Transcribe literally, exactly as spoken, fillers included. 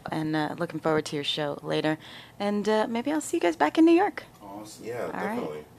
and uh, looking forward to your show later. And uh, maybe I'll see you guys back in New York. Awesome. Yeah, All definitely. Right.